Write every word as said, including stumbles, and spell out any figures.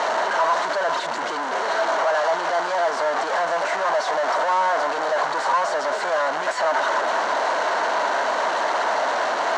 avoir tout le temps l'habitude de gagner. Voilà, l'année dernière, elles ont été invaincues en National trois, elles ont gagné la Coupe de France, elles ont fait un excellent parcours.